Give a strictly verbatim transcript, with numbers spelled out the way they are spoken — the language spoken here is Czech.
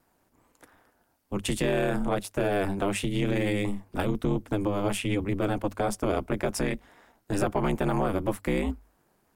Určitě laďte další díly na YouTube nebo ve vaší oblíbené podcastové aplikaci. Nezapomeňte na moje webovky.